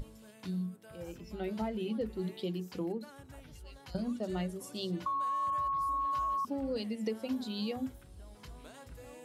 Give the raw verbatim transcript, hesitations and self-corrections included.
E é, isso não invalida tudo que ele trouxe, mas assim, eles defendiam